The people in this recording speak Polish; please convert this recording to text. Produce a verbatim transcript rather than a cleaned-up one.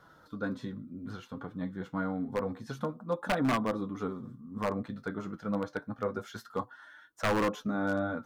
Studenci zresztą pewnie, jak wiesz, mają warunki. Zresztą no, kraj ma bardzo duże warunki do tego, żeby trenować tak naprawdę wszystko. Całoroczne,